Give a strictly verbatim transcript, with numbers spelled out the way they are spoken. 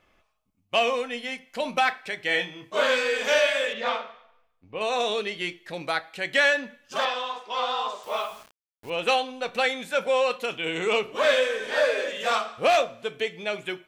Boney, ye come back again. Way, hey, ya. Boney, ye come back again. Jean-François was on the plains of Waterloo. Way, hey, ya. Oh, the big-nosed